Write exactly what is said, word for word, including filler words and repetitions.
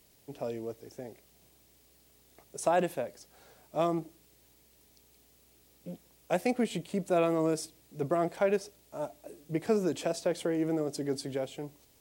and tell you what they think. The side effects. Um, I think we should keep that on the list. The bronchitis, uh, because of the chest x-ray, even though it's a good suggestion,